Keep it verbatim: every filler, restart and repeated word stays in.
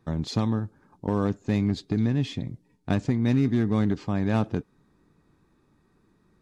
in summer, or are things diminishing? I think many of you are going to find out that